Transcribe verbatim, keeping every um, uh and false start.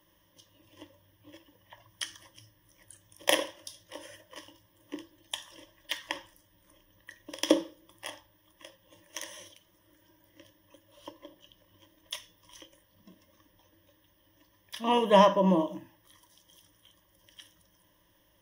Oh, udah apa mau?